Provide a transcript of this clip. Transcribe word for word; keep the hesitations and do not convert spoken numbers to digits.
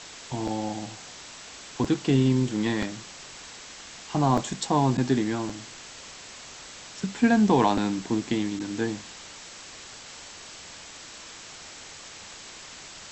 어, 보드게임 중에 하나 추천해드리면 스플렌더라는 보드게임이 있는데